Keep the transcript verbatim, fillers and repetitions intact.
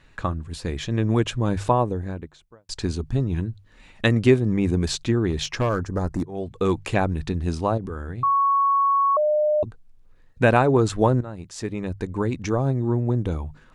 conversation in which my father had expressed his opinion and given me the mysterious charge about the old oak cabinet in his library, that I was one night sitting at the great drawing-room window